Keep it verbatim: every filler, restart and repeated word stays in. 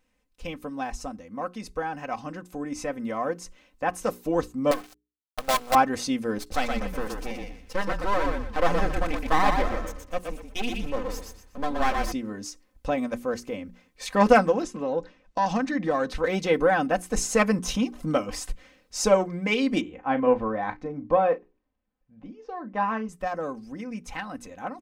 came from last Sunday. Marquise Brown had one hundred forty-seven yards. That's the fourth most among wide receivers playing in the first game. Terry McLaurin had one hundred twenty-five yards. That's the eighth most among wide receivers playing in the first game. Scroll down the list a little. one hundred yards for A J. Brown. That's the seventeenth most. So maybe I'm overreacting, but these are guys that are really talented. I don't